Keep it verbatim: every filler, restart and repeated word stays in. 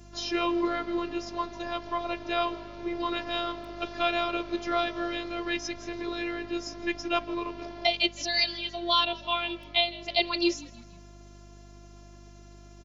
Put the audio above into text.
show where everyone just wants to have product out. We want to have a cutout of the driver in the racing simulator and just mix it up a little bit. It certainly is a lot of fun, and and when you